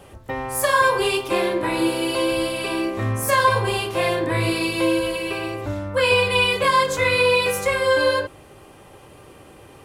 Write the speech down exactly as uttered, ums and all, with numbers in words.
So we can breathe, so we can breathe. We need the trees to